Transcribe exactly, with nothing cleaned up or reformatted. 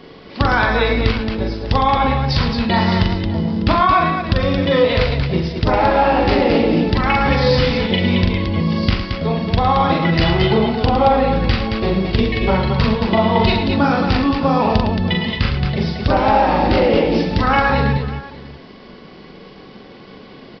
Friday, let's party tonight. Party, baby, it's Friday. Friday, gonna party, gonna party, and get my groove on, get my groove on. It's Friday, it's Friday.